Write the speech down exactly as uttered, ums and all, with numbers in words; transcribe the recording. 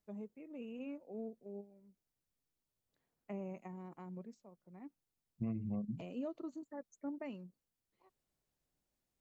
para repelir o, o, é, a, a muriçoca, né? Uhum. É, e outros insetos também.